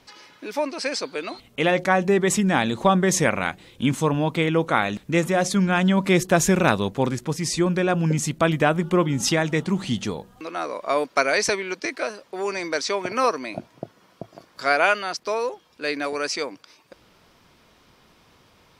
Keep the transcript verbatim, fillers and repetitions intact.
El fondo es eso, pues, ¿no? El alcalde vecinal, Juan Becerra, informó que el local desde hace un año que está cerrado por disposición de la Municipalidad Provincial de Trujillo. Para esa biblioteca hubo una inversión enorme, jaranas, todo, la inauguración.